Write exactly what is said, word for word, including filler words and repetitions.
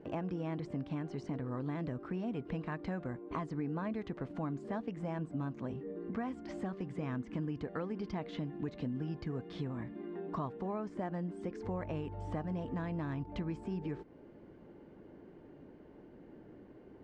M D Anderson Cancer Center Orlando created Pink October as a reminder to perform self-exams monthly. Breast self-exams can lead to early detection, which can lead to a cure. Call four oh seven, six four eight, seven eight nine nine to receive your